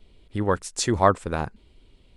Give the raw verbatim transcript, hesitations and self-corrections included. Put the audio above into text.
He worked too hard for that.